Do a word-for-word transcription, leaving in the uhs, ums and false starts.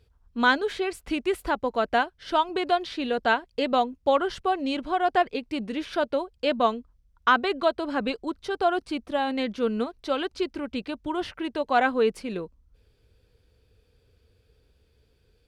মানুষের স্থিতিস্থাপকতা, সংবেদনশীলতা এবং পরস্পর নির্ভরতার একটি দৃশ্যত এবং আবেগগতভাবে উচ্চতর চিত্রায়নের জন্য চলচ্চিত্রটিকে পুরস্কৃত করা হয়েছিল।